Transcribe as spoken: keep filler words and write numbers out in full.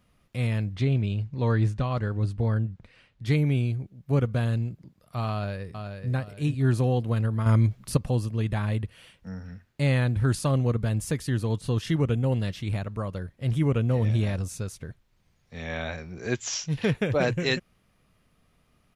and Jamie, Laurie's daughter, was born, Jamie would have been uh, uh, not eight years old when her mom supposedly died, mm-hmm. and her son would have been six years old, so she would have known that she had a brother, and he would have known yeah. he had a sister. Yeah, it's, but it,